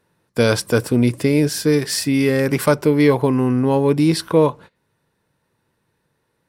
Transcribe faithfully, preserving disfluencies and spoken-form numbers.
statunitense si è rifatto vivo con un nuovo disco